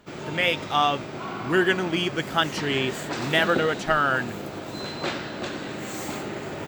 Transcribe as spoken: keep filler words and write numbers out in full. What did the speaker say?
to make of we're going to leave the country, never to return.